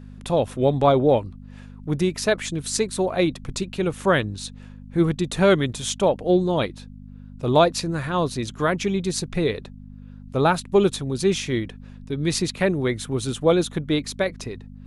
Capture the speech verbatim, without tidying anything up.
off one by one, with the exception of six or eight particular friends who had determined to stop all night. The lights in the houses gradually disappeared. The last bulletin was issued that Missus Kenwigs was as well as could be expected,